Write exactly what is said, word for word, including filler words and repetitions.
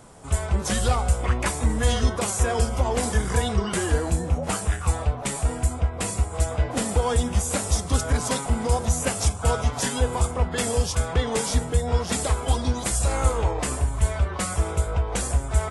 De lá pra cá, no meio da selva onde reina o leão. Um Boeing sete dois três oito nove sete pode te levar pra bem longe, bem longe, bem longe da poluição.